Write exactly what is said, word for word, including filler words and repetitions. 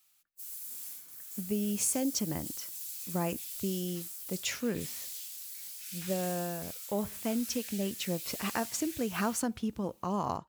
the sentiment, right? The the truth, the authentic nature of, of simply how some people are